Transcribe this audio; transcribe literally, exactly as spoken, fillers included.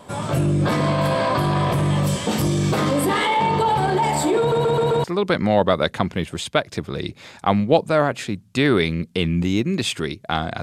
A little bit more about their companies respectively and what they're actually doing in the industry uh,